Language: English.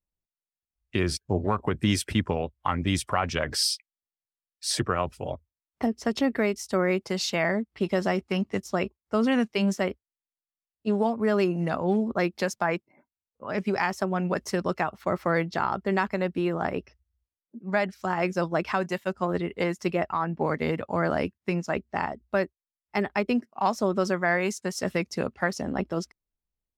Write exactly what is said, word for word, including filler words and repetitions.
is we'll work with these people on these projects. Super helpful. That's such a great story to share, because I think it's like, those are the things that you won't really know, like just by, if you ask someone what to look out for for a job, they're not going to be like red flags of like how difficult it is to get onboarded or like things like that. But, and I think also those are very specific to a person, like those